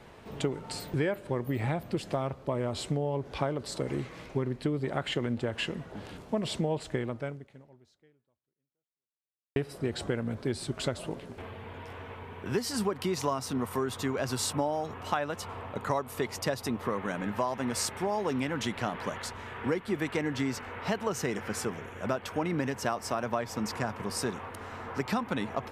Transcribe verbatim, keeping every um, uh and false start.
to it. Therefore, we have to start by a small pilot study where we do the actual injection on a small scale, and then we can always scale it up if the experiment is successful. This is what Gislason refers to as a small pilot, a carb-fix testing program involving a sprawling energy complex, Reykjavik Energy's Hellisheiði facility, about twenty minutes outside of Iceland's capital city. The company, a